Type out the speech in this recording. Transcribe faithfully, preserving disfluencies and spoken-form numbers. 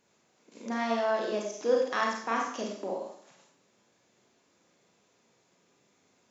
Neither is good at basketball.